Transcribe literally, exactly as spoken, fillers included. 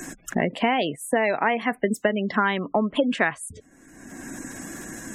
Okay, so I have been spending time on Pinterest.